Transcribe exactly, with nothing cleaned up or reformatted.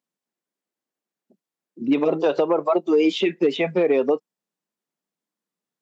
دي برضه يعتبر برضه ايه، شبه شبه رياضات.